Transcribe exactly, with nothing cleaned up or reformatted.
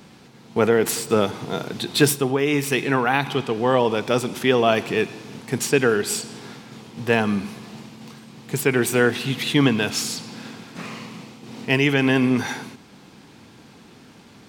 Whether it's the uh, just the ways they interact with the world that doesn't feel like it considers them, considers their humanness. And even in